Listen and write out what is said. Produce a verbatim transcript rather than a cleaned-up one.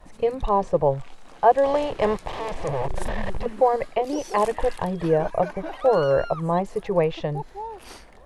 impossible, utterly impossible, to form any adequate idea of the horror of my situation.